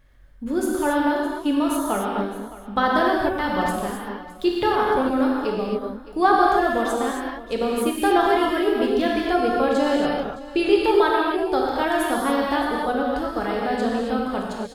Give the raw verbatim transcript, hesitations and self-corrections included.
ଭୂସ୍ଖଳନ, ହିମସ୍ଖଳନ, ବାଦଲଫଟା ବର୍ଷା, କୀଟ ଆକ୍ରମଣ ଏବଂ କୁଆପଥର ବର୍ଷା ଏବଂ ଶୀତଲହରୀ ଭଳି ବିଜ୍ଞପ୍ତିତ ବିପର୍ଯ୍ୟୟର ପୀଡ଼ିତମାନଙ୍କୁ ତତ୍କାଳ ସହାୟତା ଉପଲବ୍ଧ କରାଇବା ଜନିତ ଖର୍ଚ୍ଚ